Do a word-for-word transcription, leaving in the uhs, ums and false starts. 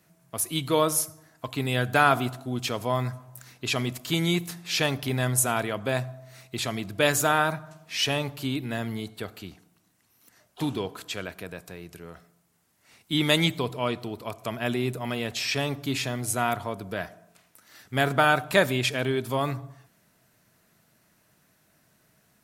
Az igaz, akinél Dávid kulcsa van, és amit kinyit, senki nem zárja be, és amit bezár, senki nem nyitja ki. Tudok cselekedeteidről. Íme nyitott ajtót adtam eléd, amelyet senki sem zárhat be. Mert bár kevés erőd van,